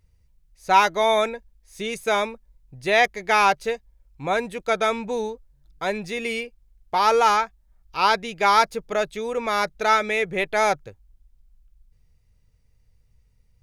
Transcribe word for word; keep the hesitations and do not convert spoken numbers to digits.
सागौन, शीशम, जैक गाछ, मंजुकदम्बू, अंजिली, पाला आदि गाछ प्रचुर मात्रामे भेटत।